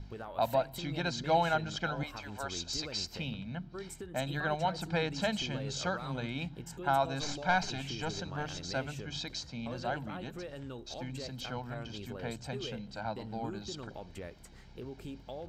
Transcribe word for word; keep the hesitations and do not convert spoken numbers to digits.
Uh, but to get us going, I'm just going to read through verse sixteen, and you're going to want to pay attention, certainly, how this passage, just in verse seven through sixteen, as I read it, students and children, just to pay attention to how the Lord is